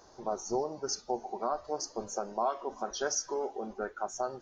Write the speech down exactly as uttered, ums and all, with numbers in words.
war Sohn des Prokurators von San Marco Francesco und der Cassandra